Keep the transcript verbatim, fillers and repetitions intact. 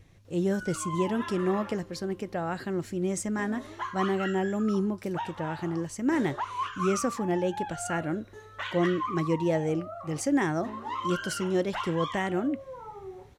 Ellos decidieron que no, que las personas que trabajan los fines de semana van a ganar lo mismo que los que trabajan en la semana. Y eso fue una ley que pasaron con mayoría del, del Senado, y estos señores que votaron